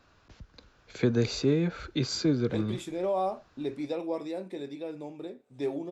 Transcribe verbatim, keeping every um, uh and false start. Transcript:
Федосеев из Сызрани. El prisionero A le pide al guardián que le diga el nombre de uno